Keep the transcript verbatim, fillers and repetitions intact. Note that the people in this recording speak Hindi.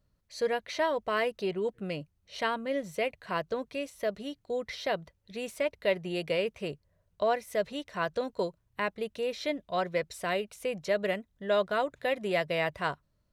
सुरक्षा उपाय के रूप में, शामिल ज़ेड खातों के सभी कूटशब्द रीसेट कर दिए गए थे, और सभी खातों को एप्लिकेशन और वेबसाइट से जबरन लॉग आउट कर दिया गया था.